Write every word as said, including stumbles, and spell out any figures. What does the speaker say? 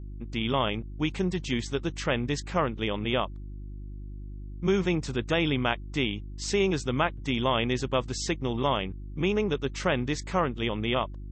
D-line, we can deduce that the trend is currently on the up. Moving to the daily M A C D, seeing as the M A C D line is above the signal line, meaning that the trend is currently on the up.